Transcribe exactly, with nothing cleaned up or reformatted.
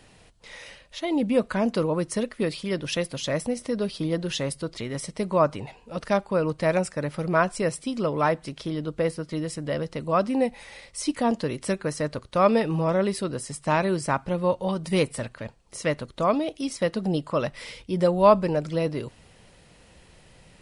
Shine je bio kantor u ovoj crkvi od hiljadu šesto šesnaeste. do hiljadu šesto tridesete. godine. Otkako je luteranska reformacija stigla u Leipzig hiljadu petsto trideset devete. godine, svi kantori crkve Svetog Tome morali su da se staraju zapravo o dve crkve, Svetog Tome i Svetog Nikole, i da u obe nadgledaju